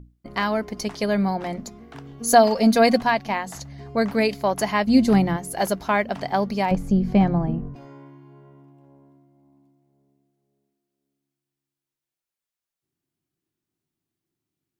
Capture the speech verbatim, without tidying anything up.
our particular moment. So enjoy the podcast. We're grateful to have you join us as a part of the L B I C family.